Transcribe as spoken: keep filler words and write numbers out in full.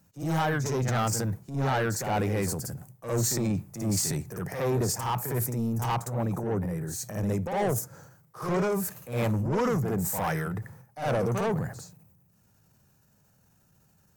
He hired Jay Johnson. He hired Scotty Hazelton. O C, D C. They're paid as top fifteen, top twenty coordinators, and they both could have and would have been fired at other programs.